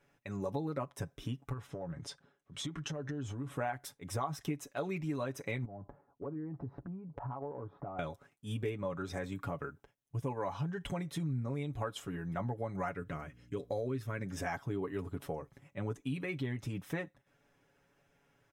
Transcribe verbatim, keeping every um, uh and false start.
and level it up to peak performance. From superchargers, roof racks, exhaust kits, L E D lights, and more, whether you're into speed, power, or style, eBay Motors has you covered. With over one hundred twenty-two million parts for your number one ride or die, you'll always find exactly what you're looking for. And with eBay Guaranteed Fit,